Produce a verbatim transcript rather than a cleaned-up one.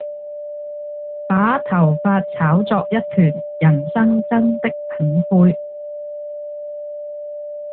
把頭髮炒作一團，人生真的很灰。